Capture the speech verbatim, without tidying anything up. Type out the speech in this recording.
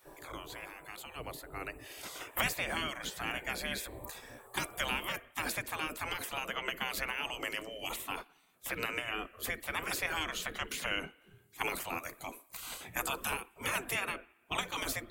on siihen aikaan sanomassakaan, niin vesihöyryssä, eli siis kattilaan vettä, sit sä laitat maksilaatikon, mikä on siinä alumiinivuossa sinne, niin ja sit sinne vesihöyryssä kypsyy se maksilaatikko. Ja tota, mä en tiedä, oliko me sit